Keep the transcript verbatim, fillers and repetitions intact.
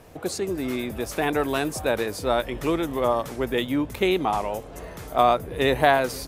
Focusing the, the standard lens that is uh, included uh, with the U K model, uh, it has